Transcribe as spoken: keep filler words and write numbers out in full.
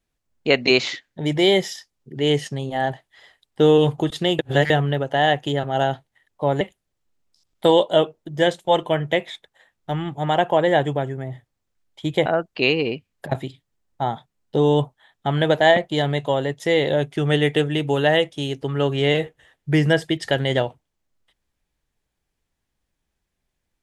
या देश? विदेश। विदेश नहीं यार। तो कुछ नहीं कर रहे, हमने बताया कि हमारा कॉलेज। तो अब जस्ट फॉर कॉन्टेक्स्ट, हम हमारा कॉलेज आजू बाजू में है। ठीक है। ओके। काफी। हाँ। तो हमने बताया कि हमें कॉलेज से क्यूमुलेटिवली बोला है कि तुम लोग ये बिजनेस पिच करने जाओ।